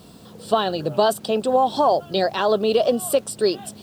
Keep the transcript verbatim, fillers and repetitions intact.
Finally, the bus came to a halt near Alameda and sixth Streets.